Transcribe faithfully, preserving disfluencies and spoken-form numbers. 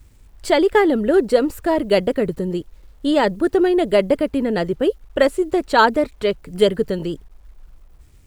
చలికాలంలో జంస్కార్ గడ్డకడుతుంది, ఈ అద్భుతమైన గడ్డకట్టిన నదిపై ప్రసిద్ధ చాదర్ ట్రెక్ జరుగుతుంది.